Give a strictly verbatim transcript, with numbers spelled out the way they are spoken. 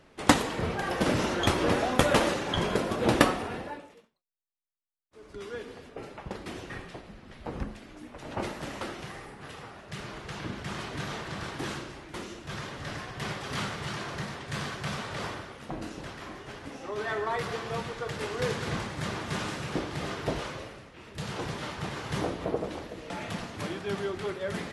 Right and open up the wrist. Well, you did real good. Every